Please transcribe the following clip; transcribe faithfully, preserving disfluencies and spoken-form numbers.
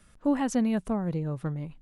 Who has any authority over me?